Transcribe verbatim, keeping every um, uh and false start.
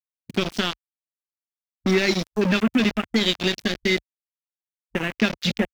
comme ça. Et là, il faut Naruto, il est par terre, il relève sa tête. C'est la cape du